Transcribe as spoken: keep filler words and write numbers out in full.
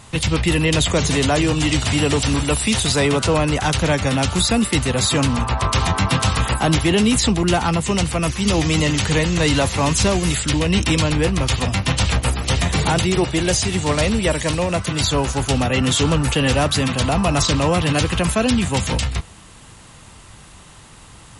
Pirenena squadra lehilahy eo amin'ny rugby lalaovin'olona fito izay ho atao any Akaragana kosa ny fédération. Any ivelany tsy mbola anafoana ny fanampiana omeny any Ukraine ila Frantsa ho ny filohany Emmanuel Macron. Andry Robella sy Rivolaino iaraka aminao anatin'izao vaovao maraina izao manolotra ny arabo izay mirahalahy manasanao ary anaraka hatramin'ny farany vaovao.